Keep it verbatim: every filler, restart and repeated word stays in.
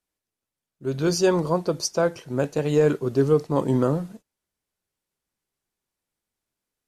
Le deuxième grand obstacle matériel au développement humain